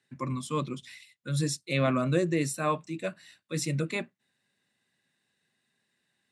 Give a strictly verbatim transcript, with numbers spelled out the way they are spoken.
por nosotros. Entonces, evaluando desde esta óptica, pues siento que